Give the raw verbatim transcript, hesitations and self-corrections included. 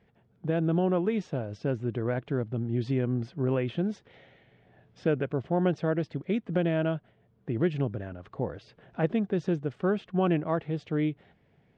than the Mona Lisa, says the director of the museum's relations, said the performance artist who ate the banana, the original banana, of course. I think this is the first one in art history